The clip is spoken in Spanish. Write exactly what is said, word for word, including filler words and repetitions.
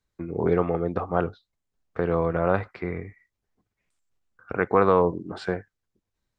hubieron momentos malos, pero la verdad es que recuerdo, no sé,